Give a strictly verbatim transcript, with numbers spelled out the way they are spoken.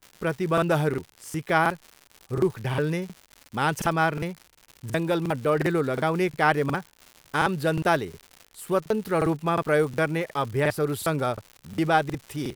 प्रतिबन्धहरू सिकार, रुख ढाल्ने, माछा मार्ने, जङ्गलमा डढेलो लगाउने कार्यमा आम जनताले स्वतन्त्र रूपमा प्रयोग गर्ने अभ्यासहरूसँग विवादित थिए।